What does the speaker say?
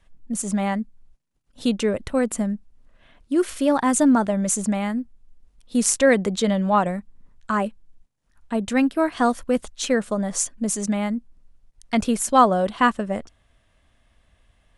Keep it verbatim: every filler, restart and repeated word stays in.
Missus Mann." He drew it towards him. "You feel as a mother, Missus Mann." He stirred the gin and water. I, I drink your health with cheerfulness, Missus Mann." And he swallowed half of it.